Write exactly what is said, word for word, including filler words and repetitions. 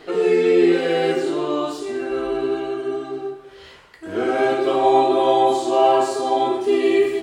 Priez aux cieux, que ton nom soit sanctifié.